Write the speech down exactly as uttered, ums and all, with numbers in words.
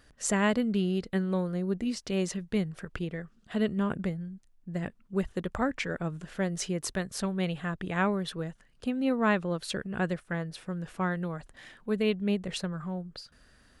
Sad indeed and lonely would these days have been for Peter, had it not been that with the departure of the friends he had spent so many happy hours with, came the arrival of certain other friends from the far north, where they had made their summer homes.